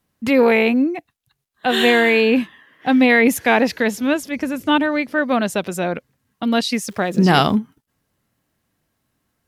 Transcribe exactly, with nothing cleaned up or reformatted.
doing a very a merry Scottish Christmas because it's not her week for a bonus episode unless she surprises no. you. No.